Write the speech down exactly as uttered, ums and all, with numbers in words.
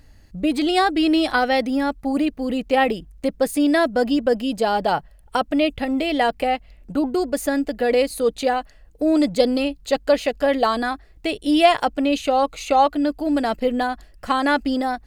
बिजलियां बी निं आवै दियां पूरी पूरी ध्याड़ी ते पसीना बगी बगी जा दा अपने ठंडे लाकै डुडू बसंतगढ़े सोचेआ हून जन्ने चक्कर शक्कर लाना ते इ'यै अपने शौक शौक न घुम्मना फिरना खाना पीना